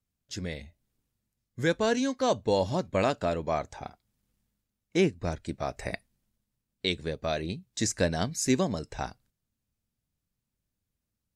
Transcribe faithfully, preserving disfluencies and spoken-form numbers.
में व्यापारियों का बहुत बड़ा कारोबार था। एक बार की बात है, एक व्यापारी जिसका नाम सेवामल था,